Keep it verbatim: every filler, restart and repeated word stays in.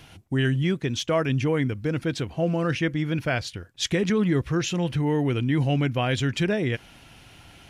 where you can start enjoying the benefits of homeownership even faster. Schedule your personal tour with a new home advisor today.